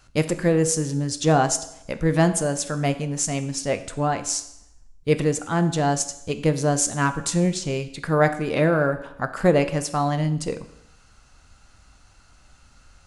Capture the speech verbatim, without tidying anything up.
If the criticism is just, it prevents us from making the same mistake twice. If it is unjust, it gives us an opportunity to correct the error our critic has fallen into.